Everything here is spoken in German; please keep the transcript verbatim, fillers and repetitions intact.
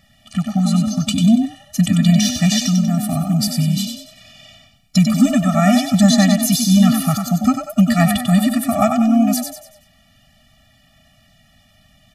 Glucose und Protein sind über den Sprechstundler verordnungsfähig. Der grüne Bereich unterscheidet sich je nach Fachgruppe und greift häufige Verordnungen des